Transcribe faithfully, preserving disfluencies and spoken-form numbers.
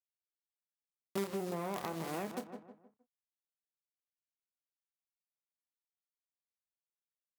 Do you know America?